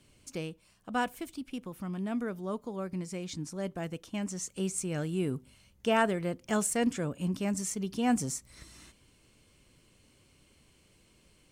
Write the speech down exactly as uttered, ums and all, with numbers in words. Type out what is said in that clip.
Day, about fifty people from a number of local organizations led by the Kansas A C L U gathered at El Centro in Kansas City, Kansas.